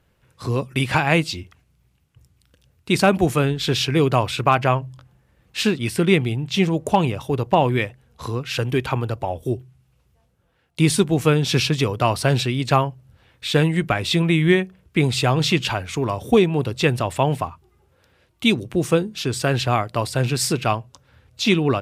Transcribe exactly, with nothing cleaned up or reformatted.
和离开埃及。第三部分是十六到十八章，是以色列民进入旷野后的抱怨和神对他们的保护。第四部分是十九到三十一章，神与百姓立约，并详细阐述了会幕的建造方法。第五部分是三十二到三十四章，记录了